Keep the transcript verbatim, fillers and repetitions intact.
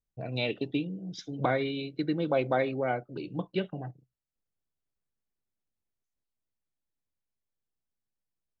Anh nghe được cái tiếng sân bay, cái tiếng máy bay bay qua có bị mất giấc không anh?